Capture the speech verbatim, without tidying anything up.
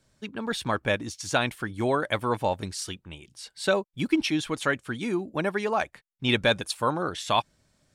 Sleep Number Smart Bed is designed for your ever-evolving sleep needs, so you can choose what's right for you whenever you like. Need a bed that's firmer or soft?